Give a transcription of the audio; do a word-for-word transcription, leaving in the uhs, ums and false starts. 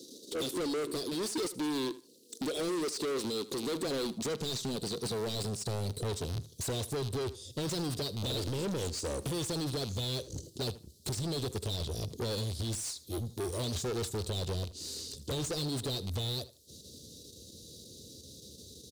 And for America, U C S B, the only that scares me, because they've got a, Joe Pasternak is a, is a rising star in coaching. So I feel good. Anytime you've got that, his man-made stuff. Anytime you've got that, like, because he may get the college job, right? And he's on the short list for the college job. Anytime you've got that,